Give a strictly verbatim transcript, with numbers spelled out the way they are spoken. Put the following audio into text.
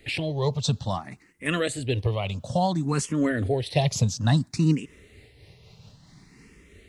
National Roper Supply. N R S has been providing quality Western wear and horse tack since nineteen eighty.